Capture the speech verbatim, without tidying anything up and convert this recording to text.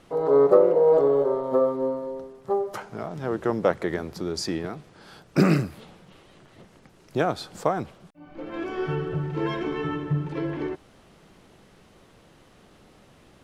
Yeah, here we come back again to the C. Yeah? Yes, fine.